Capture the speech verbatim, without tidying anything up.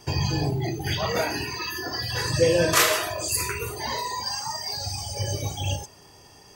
Jalan.